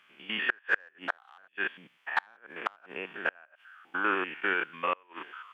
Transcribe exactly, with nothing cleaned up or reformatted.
he just said, yeah, I just haven't gotten into that really good mode